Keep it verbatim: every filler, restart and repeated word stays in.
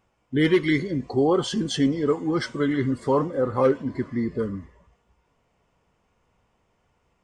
Lediglich im Chor sind sie in ihrer ursprünglichen Form erhalten geblieben.